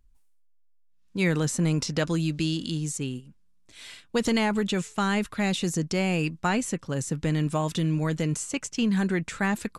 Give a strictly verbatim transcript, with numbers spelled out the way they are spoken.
You're listening to W B E Z. With an average of five crashes a day, bicyclists have been involved in more than sixteen hundred traffic